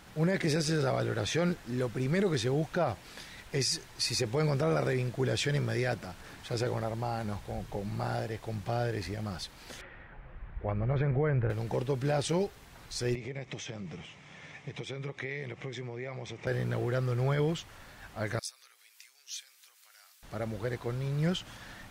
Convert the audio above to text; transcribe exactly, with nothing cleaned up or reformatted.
Una vez que se hace esa valoración, lo primero que se busca es si se puede encontrar la revinculación inmediata, ya sea con hermanos, con, con madres, con padres y demás. Cuando no se encuentra en un corto plazo, se dirigen a estos centros. Estos centros que en los próximos días vamos a estar inaugurando nuevos, alcanzando los veintiún centros para, para mujeres con niños,